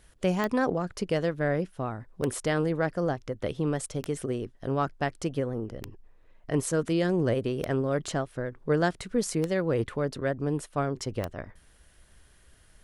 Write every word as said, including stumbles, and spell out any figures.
They had not walked together very far when Stanley recollected that he must take his leave and walk back to Gillingden, and so the young lady and Lord Chelford were left to pursue their way towards Redmond's farm together.